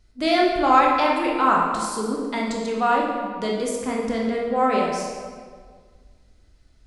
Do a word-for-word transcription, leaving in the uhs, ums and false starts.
They employed every art to soothe and to divide the discontented warriors.